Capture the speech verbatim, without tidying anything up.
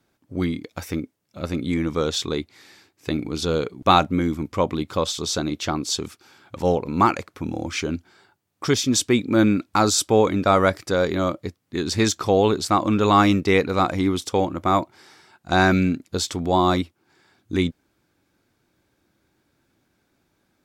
we, I think, I think universally think was a bad move and probably cost us any chance of, of automatic promotion. Christian Speakman, as sporting director, you know, it, it was his call. It's that underlying data that he was talking about um, as to why Leeds